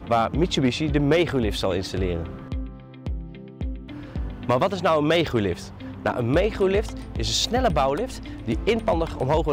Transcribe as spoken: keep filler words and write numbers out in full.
waar Mitsubishi de Megulift zal installeren. Maar wat is nou een Megulift? Nou, een Megulift is een snelle bouwlift die inpandig omhoog wordt